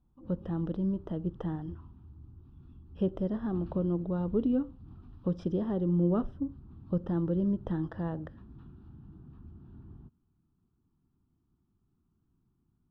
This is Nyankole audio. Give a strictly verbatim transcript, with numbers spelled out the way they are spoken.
otambure mita bitaano. Hetera aha mukono gwa buryo okiri ahari muwafu otambure mita nkaaga.